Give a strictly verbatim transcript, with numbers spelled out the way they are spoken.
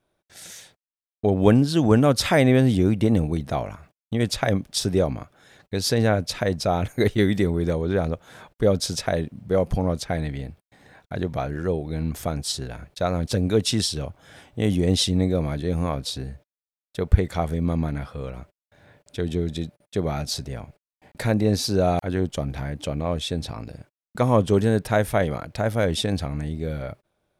我闻是闻到菜那边是有一点点味道啦，因为菜吃掉嘛，可是剩下的菜渣那个有一点味道，我就想说不要吃菜，不要碰到菜那边，他就把肉跟饭吃了，加上整个其实哦，因为圆形那个嘛，觉得很好吃，就配咖啡慢慢的喝了，就就就就把它吃掉。看电视啊，他就转台转到现场的，刚好昨天的 Thai Fight 嘛 ，Thai Fight 有现场的一个